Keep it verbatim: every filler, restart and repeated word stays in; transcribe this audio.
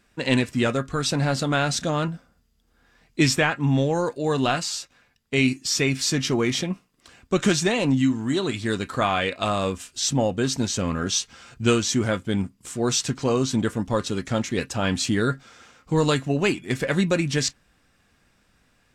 and if the other person has a mask on, is that more or less a safe situation? Because then you really hear the cry of small business owners, those who have been forced to close in different parts of the country, at times here, who are like, well, wait, if everybody just